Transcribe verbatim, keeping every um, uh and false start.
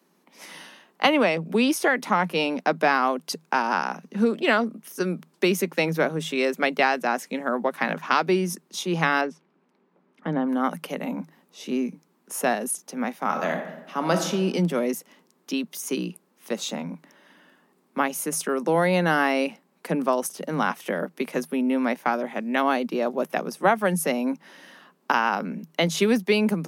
Anyway, we start talking about uh, who, you know, some basic things about who she is. My dad's asking her what kind of hobbies she has. And I'm not kidding. She says to my father how much she enjoys deep sea fishing. My sister Lori and I convulsed in laughter because we knew my father had no idea what that was referencing. Um, and she was being com-